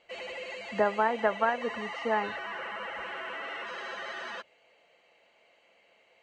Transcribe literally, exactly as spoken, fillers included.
Давай, давай, выключай.